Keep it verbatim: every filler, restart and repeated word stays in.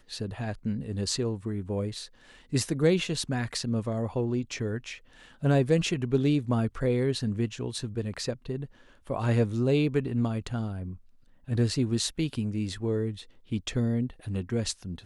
said Hatton in a silvery voice, is the gracious maxim of our holy church, and I venture to believe my prayers and vigils have been accepted, for I have laboured in my time. And as he was speaking these words, he turned and addressed them to